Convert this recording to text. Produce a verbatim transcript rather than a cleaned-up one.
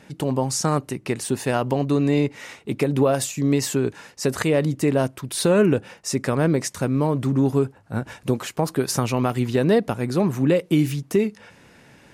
tombe enceinte et qu'elle se fait abandonner et qu'elle doit assumer ce, cette réalité-là toute seule, c'est quand même extrêmement douloureux, hein. Donc je pense que Saint Jean-Marie Vianney, par exemple, voulait éviter